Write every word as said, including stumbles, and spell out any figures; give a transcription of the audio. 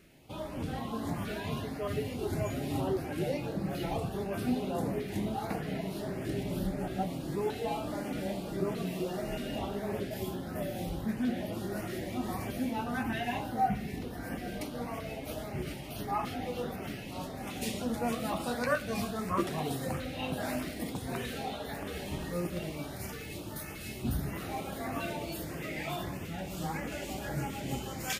नाश्ता करें भात खा लो।